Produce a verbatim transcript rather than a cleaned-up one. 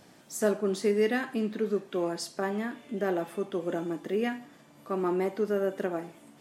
Se'l considera introductor a Espanya de la fotogrametria com a mètode de treball.